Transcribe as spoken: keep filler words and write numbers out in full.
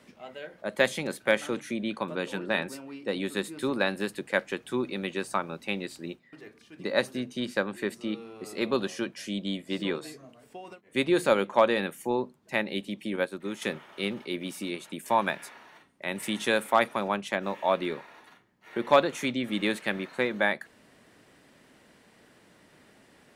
Attaching a special three D conversion lens that uses two lenses to capture two images simultaneously, the S D T seven fifty is able to shoot three D videos. Videos are recorded in a full ten eighty p resolution in A V C H D format and feature five point one channel audio. Recorded three D videos can be played back